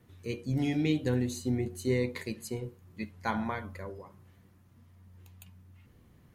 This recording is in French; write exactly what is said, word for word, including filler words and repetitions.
est inhumé dans le cimetière chrétien de Tamagawa.